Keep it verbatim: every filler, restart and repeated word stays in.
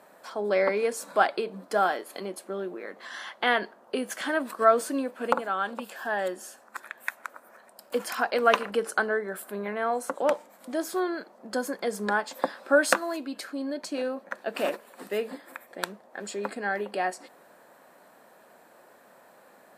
hilarious, but it does, and it's really weird. And it's kind of gross when you're putting it on because it's it, like it gets under your fingernails. Well, this one doesn't as much. Personally, between the two, okay, the big thing, I'm sure you can already guess.